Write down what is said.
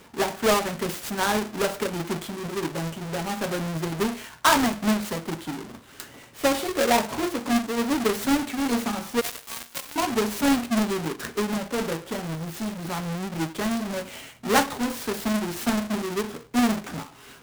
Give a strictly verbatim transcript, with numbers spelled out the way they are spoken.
la flore intestinale lorsqu'elle est équilibrée. Donc évidemment, ça va nous aider à maintenir cet équilibre. Sachez que la trousse est composée de cinq huiles essentielles de cinq millilitres et non pas de quinze. Ici, je vous en ai mis des quinze, mais la trousse, ce sont des cinq millilitres uniquement.